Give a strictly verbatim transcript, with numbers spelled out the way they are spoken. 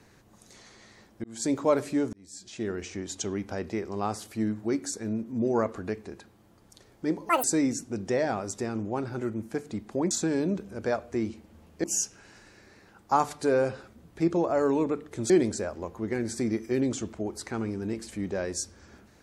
We've seen quite a few of these share issues to repay debt in the last few weeks, and more are predicted. Meanwhile, sees the Dow is down one hundred fifty points. Concerned about the it's after people are a little bit concerned earnings outlook. We're going to see the earnings reports coming in the next few days.